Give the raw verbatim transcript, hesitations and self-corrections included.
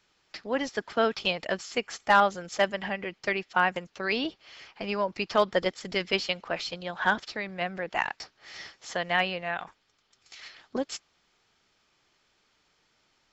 What is the quotient of six thousand seven hundred thirty-five and three? And you won't be told that it's a division question. You'll have to remember that. So now you know. Let's